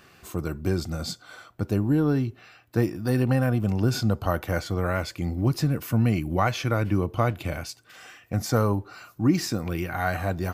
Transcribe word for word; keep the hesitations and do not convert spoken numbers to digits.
for their business, but they really, they, they, they may not even listen to podcasts. So they're asking, what's in it for me? Why should I do a podcast? And so recently I had the